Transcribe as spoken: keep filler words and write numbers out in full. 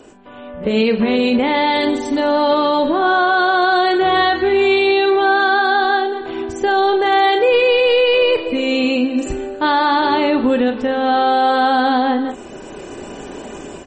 They rain and snow on everyone, so many things I would have done.